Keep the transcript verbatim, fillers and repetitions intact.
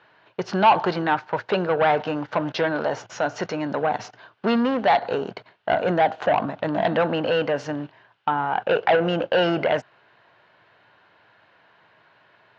It's not good enough for finger wagging from journalists uh, sitting in the West. We need that aid uh, in that form. And I don't mean aid as in, uh, I mean aid as